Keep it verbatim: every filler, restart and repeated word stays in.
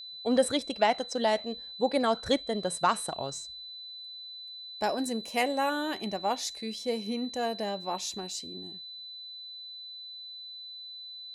Um das richtig weiterzuleiten, wo genau tritt denn das Wasser aus? Bei uns im Keller, in der Waschküche, hinter der Waschmaschine.